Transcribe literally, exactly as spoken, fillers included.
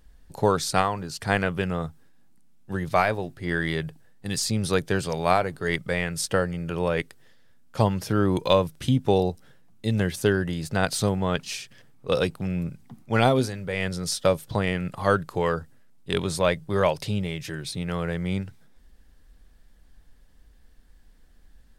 Core Sound is kind of in a revival period, and it seems like there's a lot of great bands starting to like come through of people in their thirties, not so much like when when I was in bands and stuff playing hardcore, it was like we were all teenagers, you know what I mean?